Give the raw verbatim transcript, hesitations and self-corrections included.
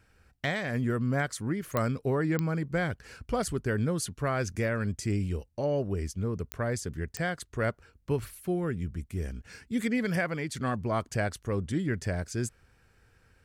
and your max refund or your money back. Plus, with their no-surprise guarantee, you'll always know the price of your tax prep before you begin. You can even have an H and R Block Tax Pro do your taxes